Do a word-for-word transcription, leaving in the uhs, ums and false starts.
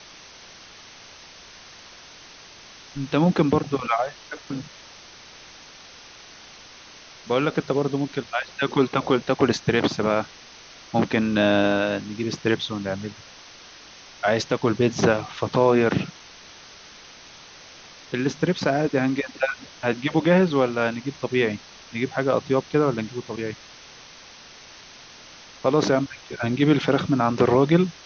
انت ممكن برضو لو عايز تاكل، بقول لك انت برضو ممكن لو عايز تاكل تاكل تاكل ستريبس بقى. ممكن آه، نجيب ستريبس ونعمله. عايز تاكل بيتزا فطاير. الستريبس عادي هنجي انت هتجيبه جاهز ولا نجيب طبيعي؟ نجيب حاجة أطياب كده ولا نجيبه طبيعي؟ خلاص يا عم، هنجيب الفراخ من عند الراجل.